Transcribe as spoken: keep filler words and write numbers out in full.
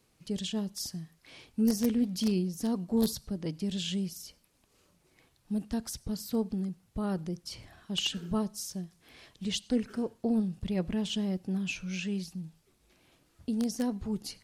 держаться. Не за людей, за Господа держись. Мы так способны падать, ошибаться. Лишь только Он преображает нашу жизнь. И не забудь,